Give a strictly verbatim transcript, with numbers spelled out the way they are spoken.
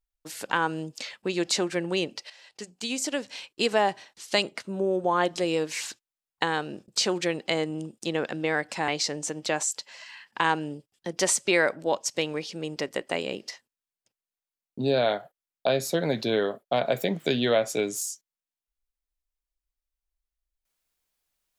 um, where your children went. Do, do you sort of ever think more widely of um, children in, you know, America nations and just um, disparate what's being recommended that they eat? Yeah, I certainly do. I, I think the U S is